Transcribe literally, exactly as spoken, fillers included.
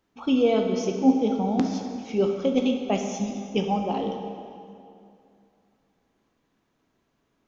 Prières de ces conférences furent Frédéric Passy et Randal.